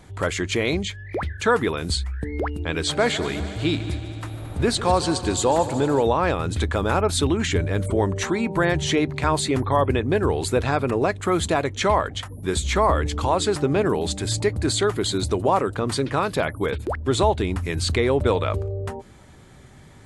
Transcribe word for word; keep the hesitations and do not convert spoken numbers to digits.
pressure change, turbulence, and especially heat. This causes dissolved mineral ions to come out of solution and form tree branch-shaped calcium carbonate minerals that have an electrostatic charge. This charge causes the minerals to stick to surfaces the water comes in contact with, resulting in scale buildup.